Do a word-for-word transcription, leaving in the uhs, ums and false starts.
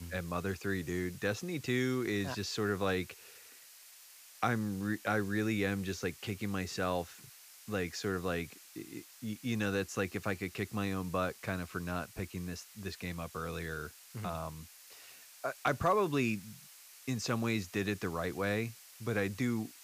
and Mother three, dude. Destiny two is yeah. just sort of like I'm re I really am just like kicking myself, like sort of like you know that's like if I could kick my own butt kind of for not picking this this game up earlier. Mm-hmm. um I, I probably in some ways did it the right way, but I do